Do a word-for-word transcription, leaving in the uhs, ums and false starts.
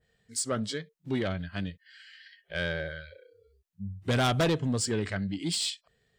bence bu yani. Hani e, beraber yapılması gereken bir iş.